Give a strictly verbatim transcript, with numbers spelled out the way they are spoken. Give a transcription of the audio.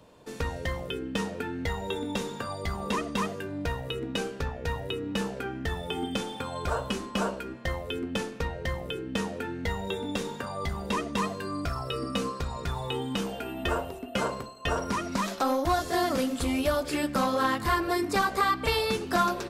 哦，我的邻居有只狗啊，他们叫它 Bingo。